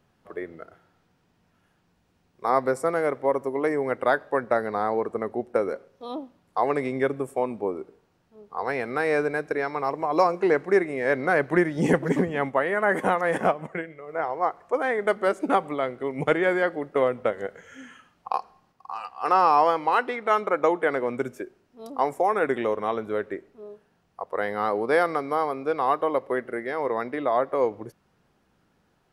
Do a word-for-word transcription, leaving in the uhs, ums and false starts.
அப்படின்னு. நான் பெசன்ட் நகர் போகிறதுக்குள்ளே இவங்க ட்ராக் பண்ணிட்டாங்க. நான் ஒருத்தனை கூப்பிட்டது, அவனுக்கு இங்கேருந்து ஃபோன் போகுது. அவன் என்ன ஏதுன்னே தெரியாமல் நார்மல், ஹலோ அங்கிள் எப்படி இருக்கீங்க, என்ன எப்படி இருக்கீங்க எப்படி இருக்கீங்க, என் பையனை காணையா அப்படின்னோடனே அவன் இப்போ தான் என்கிட்ட பேசினாப்புல அங்கிள், மரியாதையாக கூப்பிட்டு வந்துட்டாங்க. ஆனால் அவன் மாட்டிக்கிட்டான்ற டவுட் எனக்கு வந்துருச்சு. அவன் ஃபோன் எடுக்கல ஒரு நாலஞ்சு வாட்டி. அப்புறம் எங்கள் உதயாண்ணன் தான் வந்து நான் ஆட்டோவில் போயிட்டுருக்கேன், ஒரு வண்டியில் ஆட்டோவை பிடிச்சி